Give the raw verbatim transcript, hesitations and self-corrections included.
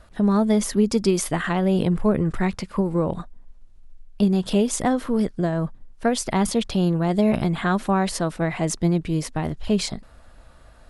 From all this we deduce the highly important practical rule. In a case of Whitlow, first ascertain whether and how far sulfur has been abused by the patient.